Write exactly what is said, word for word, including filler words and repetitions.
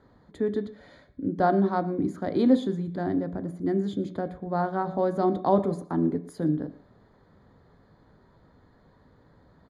getötet. Dann haben israelische Siedler in der palästinensischen Stadt Huwara Häuser und Autos angezündet.